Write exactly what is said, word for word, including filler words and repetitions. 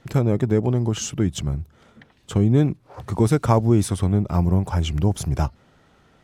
태연에게 내보낸 것일 수도 있지만 저희는 그것의 가부에 있어서는 아무런 관심도 없습니다.